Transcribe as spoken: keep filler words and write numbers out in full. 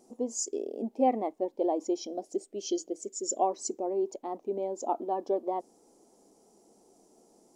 With internal fertilization, most species, the sexes are separate and females are larger than